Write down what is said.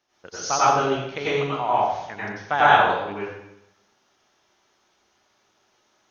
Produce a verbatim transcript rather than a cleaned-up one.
that suddenly came off and fell with